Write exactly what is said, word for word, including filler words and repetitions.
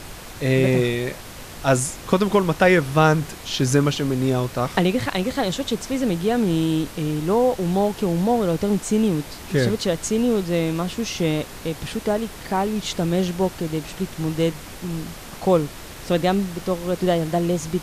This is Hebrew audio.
אז קודם כל, מתי הבנת שזה מה שמניע אותך? אני אגיד לך, אני אגיד לך, אני חושבת שאצלי זה מגיע מלא הומור כהומור, אלא יותר מציניות. אני חושבת שהציניות זה משהו שפשוט היה לי קל להשתמש בו כדי פשוט להתמודד עם הכל. זאת אומרת, גם בתור, אתה יודע, ילדה לסבית